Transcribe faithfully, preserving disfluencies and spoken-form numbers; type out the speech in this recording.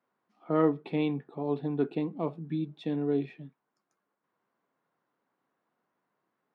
Herb Caen called him the king of Beat generation.